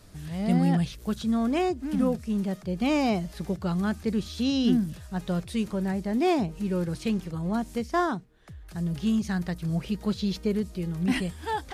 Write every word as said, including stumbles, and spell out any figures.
ね、でも今引っ越しのね料金だってね、うん、すごく上がってるし、うん、あとはついこの間ねいろいろ選挙が終わってさ、あの議員さんたちもお引越ししてるっていうのを見て